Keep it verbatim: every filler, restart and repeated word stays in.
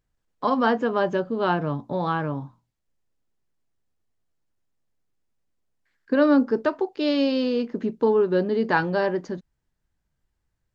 어, 맞아, 맞아. 그거 알아. 어, 알아. 그러면 그 떡볶이 그 비법을 며느리도 안 가르쳐